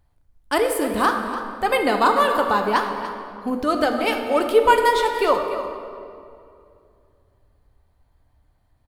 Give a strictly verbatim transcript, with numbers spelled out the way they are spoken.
અરે સુધા, તમે નવા વાળ કપાવ્યા? હું તો તમને ઓળખી પણ ન શક્યો.